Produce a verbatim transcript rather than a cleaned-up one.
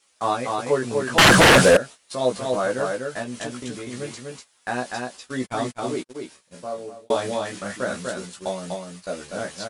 I, accordingly, called there, solid provider, and took engagement at, at three pounds a week. A bottle of wine, my friends, on Saturday nights.